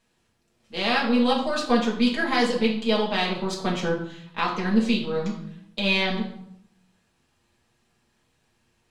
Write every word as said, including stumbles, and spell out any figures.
Yeah, we love Horse Quencher. Beaker has a big yellow bag of Horse Quencher out there in the feed room. And